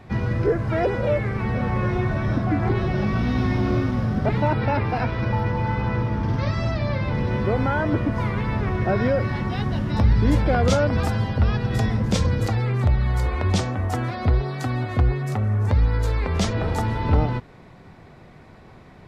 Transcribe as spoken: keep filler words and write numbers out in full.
Qué pedo. No mames. Adiós. Sí, cabrón.